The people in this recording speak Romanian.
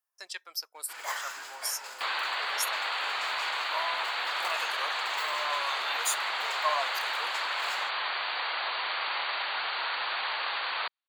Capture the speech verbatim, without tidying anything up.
să începem să construim așa frumos povestea. Bună tuturor! Eu sunt Paul.